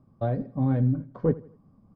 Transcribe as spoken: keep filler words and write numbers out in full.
I'm quit